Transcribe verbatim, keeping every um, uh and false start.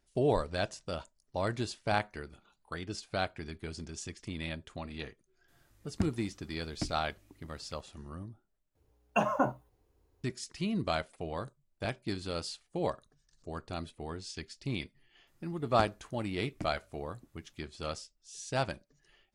four, that's the largest factor, the greatest factor that goes into sixteen and twenty-eight. Let's move these to the other side, give ourselves some room. sixteen by four, that gives us four. four times four is sixteen. And we'll divide twenty-eight by four, which gives us seven.